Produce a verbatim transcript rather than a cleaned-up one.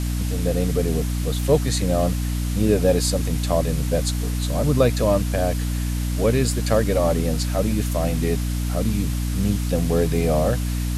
something that anybody was focusing on, neither that is something taught in the vet school. So I would like to unpack what is the target audience, how do you find it, how do you meet them where they are,